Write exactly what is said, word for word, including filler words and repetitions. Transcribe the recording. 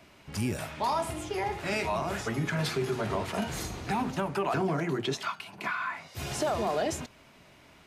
Dia. Wallace is here? Hey, Wallace. Are you trying to sleep with my girlfriend? No, no, good on. Don't worry, we're just talking guy. So, Wallace,